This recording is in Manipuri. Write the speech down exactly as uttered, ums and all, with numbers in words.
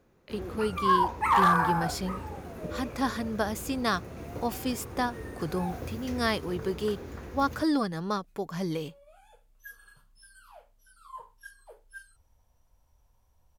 ꯑꯩꯈꯣꯏꯒꯤ ꯇꯤꯝꯒꯤ ꯃꯁꯤꯡ ꯍꯟꯊꯍꯟꯕ ꯑꯁꯤꯅ ꯑꯣꯐꯤꯁꯇ ꯈꯨꯗꯣꯡꯊꯤꯅꯤꯡꯉꯥꯏ ꯑꯣꯏꯕꯒꯤ ꯋꯥꯈꯜꯂꯣꯟ ꯑꯃ ꯄꯣꯛꯍꯜꯂꯦ꯫